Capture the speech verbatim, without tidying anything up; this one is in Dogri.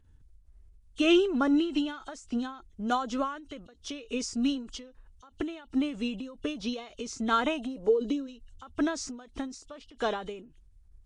केईं मन्नी दियां हस्तियां, नौजवान ते बच्चे इस म्हीम च अपने अपने वीडियो भेजियै इस नारे गी बोलदे होई अपना समर्थन स्पश्ट करा दे न।